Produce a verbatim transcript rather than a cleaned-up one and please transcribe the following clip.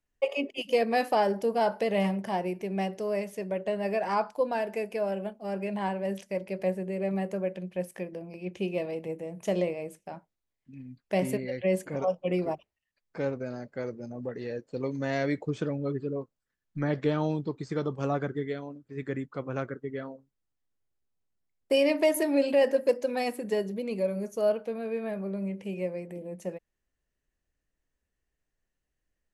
लेकिन ठीक है, मैं फालतू का आप पे रहम खा रही थी। मैं तो ऐसे बटन, अगर आपको मार करके ऑर्गन ऑर्गन हार्वेस्ट करके पैसे दे रहे हैं, मैं तो बटन प्रेस कर दूंगी कि ठीक है भाई, दे दे, चलेगा इसका। हम्म, पैसे ठीक मिल है, रहे हैं, इसको कर बहुत बड़ी बात। कर देना कर देना, बढ़िया है। चलो मैं अभी खुश रहूंगा कि चलो मैं गया हूँ तो किसी का तो भला करके गया हूँ, किसी गरीब का भला करके गया हूँ। तेरे पैसे मिल रहे हैं तो फिर तो मैं ऐसे जज भी नहीं करूंगी, सौ रुपए में भी मैं बोलूंगी ठीक है भाई, दे दे, चले।